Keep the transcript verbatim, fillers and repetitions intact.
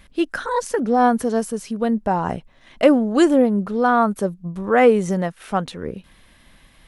He cast a glance at us as he went by, a withering glance of brazen effrontery.